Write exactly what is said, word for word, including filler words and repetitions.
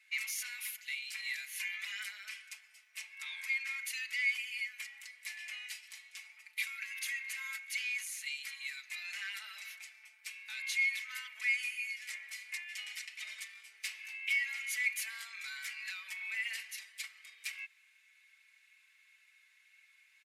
him softly through my window today. Couldn't trip that easy, but I've I changed my ways. It'll take time, I know it.